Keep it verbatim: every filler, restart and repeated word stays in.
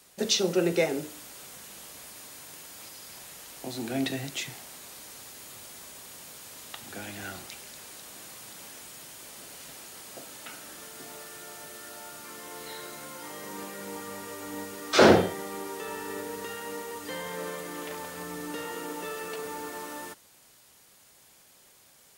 the children again. I wasn't going to hit you. I'm going out.